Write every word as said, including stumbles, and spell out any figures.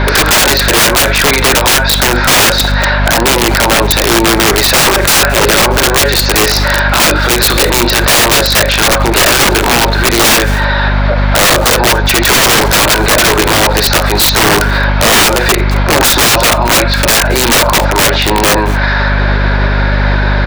The first is to make sure you do the high school first, and then you come on to E U movies. So with that, you know, I'm going to register this. Hopefully this will get me into the download section. I can get a little bit more of the video, uh, a bit more of the tutorial done, and get a little bit more of this stuff installed. Um, if it all starts up and waits for that email confirmation, then